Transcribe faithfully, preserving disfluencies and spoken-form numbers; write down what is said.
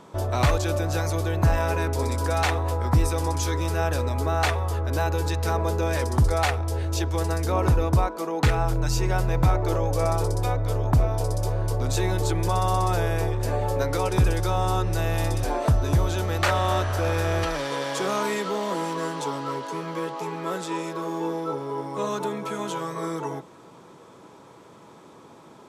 아 어쨌든 장소들 날 아래보니까 여기서 멈추긴 하려나 마 나던 짓 한 번 더 해볼까 싶어 난 걸으러 밖으로 가 난 시간 내 밖으로 가 넌 지금쯤 뭐해 난 거리를 건네 너 요즘엔 어때 저기 보이는 저 높은 빌딩 먼지도 어두운 표정으로